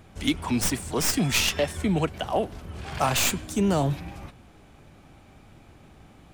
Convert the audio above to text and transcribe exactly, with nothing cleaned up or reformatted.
zumbi como se fosse um chefe mortal? Acho que não.